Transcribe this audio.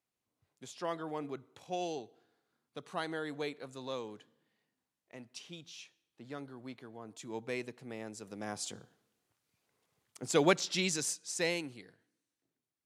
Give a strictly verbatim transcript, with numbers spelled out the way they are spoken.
The stronger one would pull the primary weight of the load and teach the younger, weaker one to obey the commands of the master. And so what's Jesus saying here?